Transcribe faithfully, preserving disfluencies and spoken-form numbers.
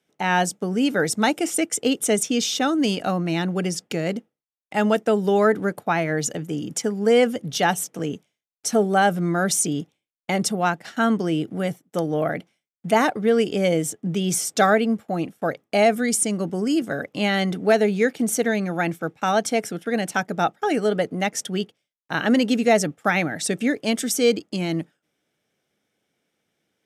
as believers. Micah six eight says, He has shown thee, O man, what is good and what the Lord requires of thee, to live justly, to love mercy, and to walk humbly with the Lord. That really is the starting point for every single believer. And whether you're considering a run for politics, which we're going to talk about probably a little bit next week, uh, I'm going to give you guys a primer. So if you're interested in